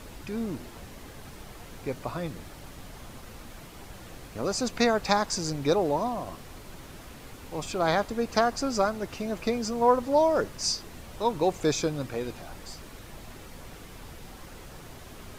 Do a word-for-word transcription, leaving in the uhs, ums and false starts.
do get behind me. Yeah, let's just pay our taxes and get along. Well, should I have to pay taxes? I'm the King of Kings and Lord of Lords. Well, go fishing and pay the tax.